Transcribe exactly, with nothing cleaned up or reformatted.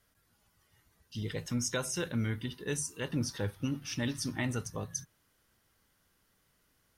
Die Rettungsgasse ermöglicht es Rettungskräften, schnell zum Einsatzort zu kommen.